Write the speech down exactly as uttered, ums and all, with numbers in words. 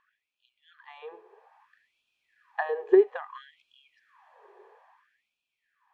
username, and later on